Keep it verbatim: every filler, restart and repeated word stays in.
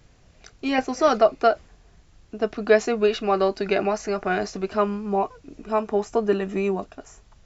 it has also adopted the progressive wage model to get more Singaporeans to become more become postal delivery workers